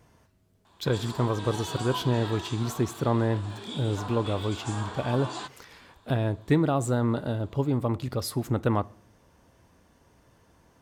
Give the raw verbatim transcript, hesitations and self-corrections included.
Cześć, witam Was bardzo serdecznie. Wojciech Wil z tej strony z bloga wojciech wil kropka p l. Tym razem powiem Wam kilka słów na temat